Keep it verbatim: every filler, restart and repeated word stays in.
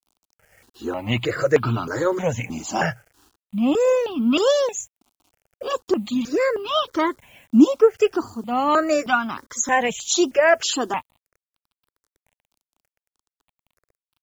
یعنی که خود گلاله‌ام راضی نیست؟ نه نیست. تو گریم میکرد، میگفتی که خدا میداند که سرش چی گپ شده.